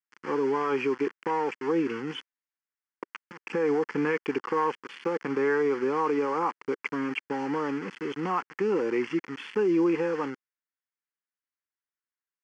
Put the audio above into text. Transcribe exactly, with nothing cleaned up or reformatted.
Otherwise, you'll get false readings. Okay, we're connected across the secondary of the audio output transformer, and this is not good. As you can see, we have an